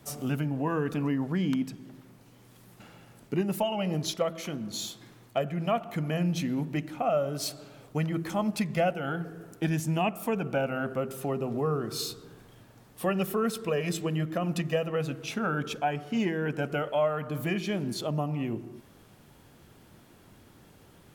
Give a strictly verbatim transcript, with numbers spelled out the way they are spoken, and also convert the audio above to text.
living word, and we read, "But in the following instructions, I do not commend you, because when you come together, it is not for the better, but for the worse. For in the first place, when you come together as a church, I hear that there are divisions among you.